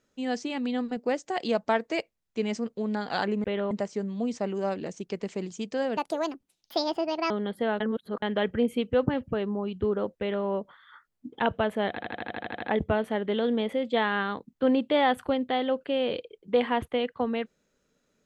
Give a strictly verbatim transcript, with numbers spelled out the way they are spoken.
Y así a mí no me cuesta y aparte tienes un- una alimentación muy saludable, así que te felicito de verdad. Que bueno, sí, eso es verdad. Uno se va acostumbrando. Al principio me fue muy duro, pero a pasar, al pasar de los meses ya tú ni te das cuenta de lo que dejaste de comer.